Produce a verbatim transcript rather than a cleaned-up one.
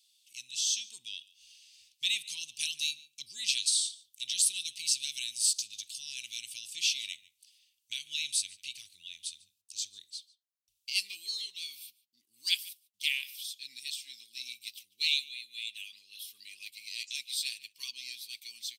in the Super Bowl. Many have called the penalty egregious, and just another piece of evidence to the decline of N F L officiating. Matt Williamson of Peacock and Williamson disagrees. In the world of ref gaffes in the history of the league, it's way, way, way down the list for me. Like, like you said, it probably is like going six